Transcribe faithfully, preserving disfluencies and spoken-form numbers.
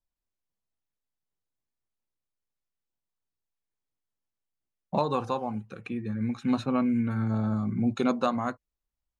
اقدر طبعا بالتاكيد. يعني ممكن مثلا، آه، ممكن ابدا معاك